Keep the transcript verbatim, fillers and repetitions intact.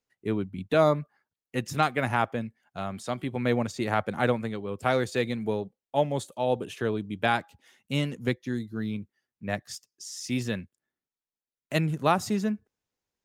It would be dumb. It's not going to happen. Um, some people may want to see it happen. I don't think it will. Tyler Seguin will almost all but surely be back in Victory Green next season. And last season,